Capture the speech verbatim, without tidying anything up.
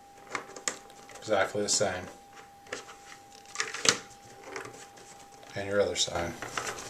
Exactly the same. And your other side.